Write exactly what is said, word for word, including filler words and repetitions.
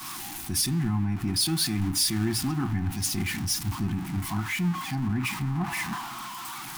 The syndrome may be associated with serious liver manifestations, including infarction, hemorrhage, and rupture.